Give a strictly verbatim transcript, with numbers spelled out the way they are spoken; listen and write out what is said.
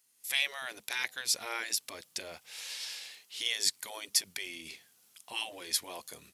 famer in the Packers' eyes, but uh, he is going to be always welcome